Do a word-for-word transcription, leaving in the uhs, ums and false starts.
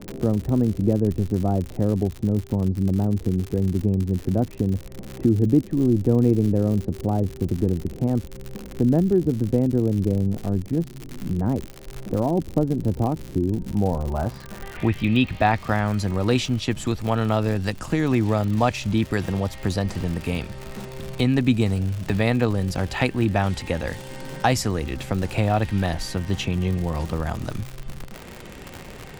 From coming together to survive terrible snowstorms in the mountains during the game's introduction, to habitually donating their own supplies for the good of the camp, the members of the Van der Linde gang are just nice. They're all pleasant to talk to, more or less, with unique backgrounds and relationships with one another that clearly run much deeper than what's presented in the game. In the beginning, the Van der Lindes are tightly bound together, isolated from the chaotic mess of the changing world around them.